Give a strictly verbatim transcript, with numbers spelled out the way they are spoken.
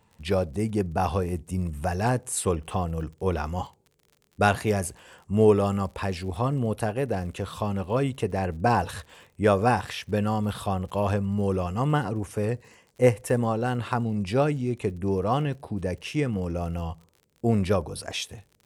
جاده بهاءالدین ولد سلطان العلما. برخی از مولانا پژوهان معتقدند که خانقاهی که در بلخ یا وخش به نام خانقاه مولانا معروفه احتمالاً همون جاییه که دوران کودکی مولانا اونجا گذشته.